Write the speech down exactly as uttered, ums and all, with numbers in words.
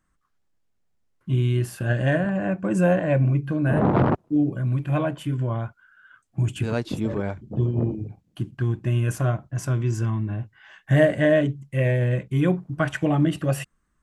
Isso, é, é- pois é, é muito, né? o- É muito relativo a os tipos de Relativo, série é. que tu, que tu tem essa, essa visão, né? É, é, é, eu, particularmente, estou